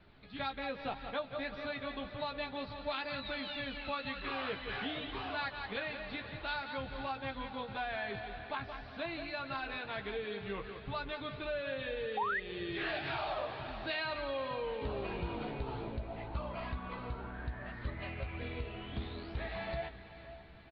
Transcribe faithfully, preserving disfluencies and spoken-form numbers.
De cabeça, é o terceiro do Flamengo, os quarenta e seis, pode crer. Inacreditável, Flamengo com dez. Passeia na Arena Grêmio. Flamengo três, zero.